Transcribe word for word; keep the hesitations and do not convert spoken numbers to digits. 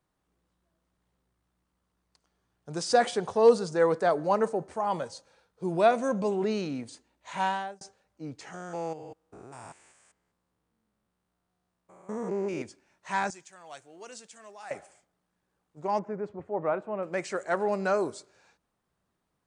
And the section closes there with that wonderful promise. Whoever believes has eternal life. Whoever believes has eternal life. Well, what is eternal life? We've gone through this before, but I just want to make sure everyone knows.